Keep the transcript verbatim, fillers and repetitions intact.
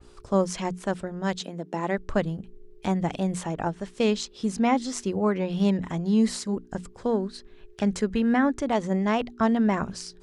Clothes had suffered much in the batter pudding, and the inside of the fish. His Majesty ordered him a new suit of clothes, and to be mounted as a knight on a mouse.